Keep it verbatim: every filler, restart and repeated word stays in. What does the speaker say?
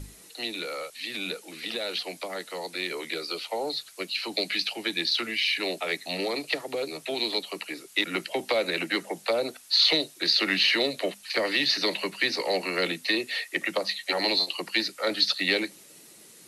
mille villes ou villages ne sont pas raccordés au gaz de France. Donc il faut qu'on puisse trouver des solutions avec moins de carbone pour nos entreprises. Et le propane et le biopropane sont les solutions pour faire vivre ces entreprises en ruralité et plus particulièrement nos entreprises industrielles.